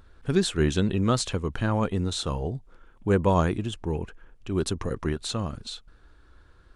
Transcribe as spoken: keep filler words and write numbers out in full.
For this reason, it must have a power in the soul whereby it is brought to its appropriate size.